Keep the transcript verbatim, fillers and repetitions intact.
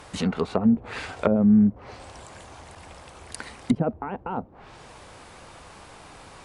interessant. Ähm, ich habe... Ah,